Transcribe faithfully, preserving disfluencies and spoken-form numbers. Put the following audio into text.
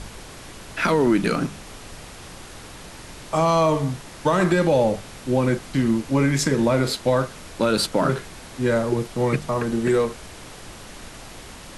How are we doing? Um, Brian Daboll wanted to, what did he say, light a spark? Light a spark. With, yeah, with one of Tommy DeVito.